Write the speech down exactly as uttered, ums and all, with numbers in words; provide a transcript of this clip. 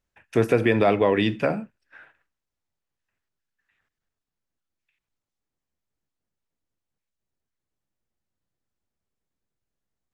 ¿Tú estás viendo algo ahorita?